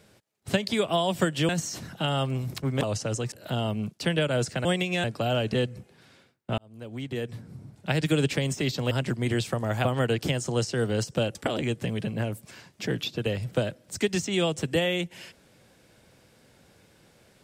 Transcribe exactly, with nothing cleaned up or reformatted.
Thank you all for joining us. Um, we met, so I was like, um, turned out I was kind of joining it. Glad I did, um, that we did. I had to go to the train station like one hundred meters from our house. Bummer to cancel a service, but it's probably a good thing we didn't have church today. But it's good to see you all today.